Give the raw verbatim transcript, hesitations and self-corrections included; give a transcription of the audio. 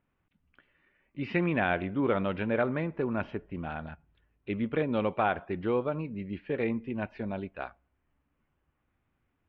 I seminari durano generalmente una settimana e vi prendono parte giovani di differenti nazionalità.